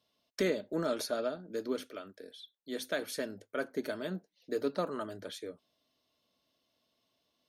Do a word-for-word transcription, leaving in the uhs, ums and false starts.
Té una alçada de dues plantes i està exempt pràcticament de tota ornamentació.